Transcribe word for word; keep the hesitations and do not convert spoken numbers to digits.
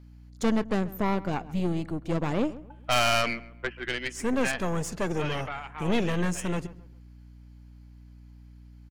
Jonathan Farga V O A ကိုပြောပါတယ်။ Um basically စနစ်တော်ဝင်စစ်တပ်ကတည်းကဒီနေ့လန်ဒန်ဆန်လို့